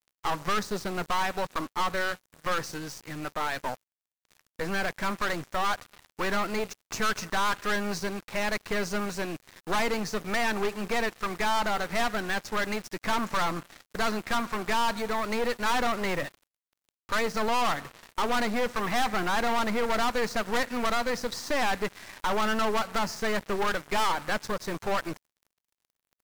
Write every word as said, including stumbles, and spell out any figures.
of verses in the Bible from other verses in the Bible. Isn't that a comforting thought? We don't need church doctrines and catechisms and writings of men. We can get it from God out of heaven. That's where it needs to come from. If it doesn't come from God, you don't need it, and I don't need it. Praise the Lord. I want to hear from heaven. I don't want to hear what others have written, what others have said. I want to know what thus saith the Word of God. That's what's important.